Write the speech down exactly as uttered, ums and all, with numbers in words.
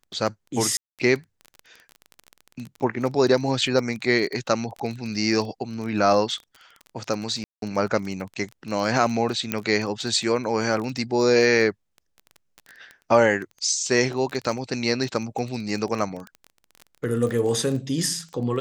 O sea, Y ¿por s- qué, por qué no podríamos decir también que estamos confundidos, obnubilados, o estamos siguiendo un mal camino? Que no es amor, sino que es obsesión o es algún tipo de, a ver, sesgo que estamos teniendo y estamos confundiendo con el amor. pero lo que vos sentís, ¿cómo lo